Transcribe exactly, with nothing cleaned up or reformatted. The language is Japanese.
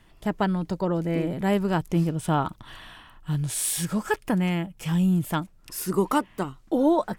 キャパのところでライブがあってんけどさ、あのすごかったね。キャインさんすごかった。おキ